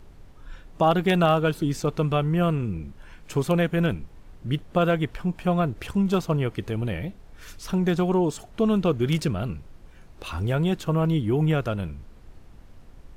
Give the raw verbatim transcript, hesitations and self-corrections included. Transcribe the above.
빠르게 나아갈 수 있었던 반면 조선의 배는 밑바닥이 평평한 평저선이었기 때문에 상대적으로 속도는 더 느리지만 방향의 전환이 용이하다는